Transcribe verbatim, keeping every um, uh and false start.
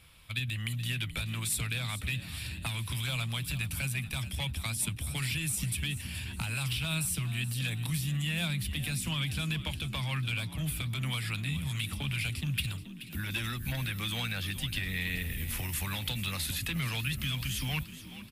Des milliers de panneaux solaires appelés à recouvrir la moitié des treize hectares propres à ce projet situé à l'Arjas, au lieu dit la Gouzinière. Explication avec l'un des porte-parole de la Conf, Benoît Jaunet, au micro de Jacqueline Pinon. Le développement des besoins énergétiques, il faut, faut l'entendre de la société, mais aujourd'hui, de plus en plus souvent,